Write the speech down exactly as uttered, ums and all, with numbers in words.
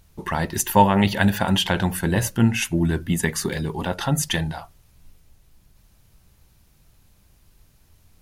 Pride ist vorrangig eine Veranstaltung für Lesben, Schwule, Bisexuelle oder Transgender.